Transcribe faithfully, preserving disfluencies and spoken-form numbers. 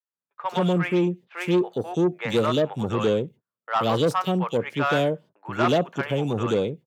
মুখ্যমন্ত্ৰী শ্ৰী অশোক গেহলট মহোদয়, ৰাজস্থান পত্ৰিকাৰ গোলাপ কোঠাৰী মহোদয়,